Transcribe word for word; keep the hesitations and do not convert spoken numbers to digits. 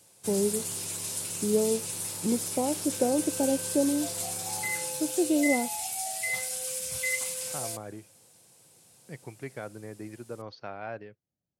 coisas. E eu me esforço tanto e parece que eu não, não cheguei lá. Ah, Mari, é complicado, né? Dentro da nossa área,